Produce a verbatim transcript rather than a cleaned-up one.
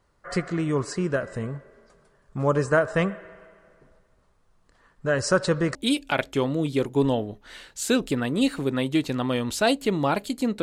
Practically you'll see that thing. And what is that thing? That is such a big... И Артему Ергунову. Ссылки на них вы найдете на моем сайте marketing